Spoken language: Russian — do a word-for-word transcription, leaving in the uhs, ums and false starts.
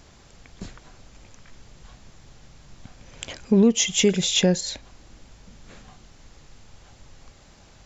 лучше через час